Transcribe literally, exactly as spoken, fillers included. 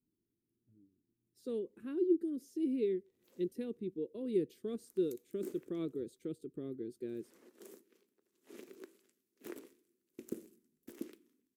So how you gonna sit here and tell people, oh yeah, trust the trust the progress, trust the progress, guys.